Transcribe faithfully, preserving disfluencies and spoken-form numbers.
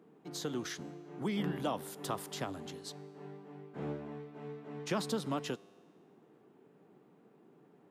Solution. We love tough challenges. Just as much as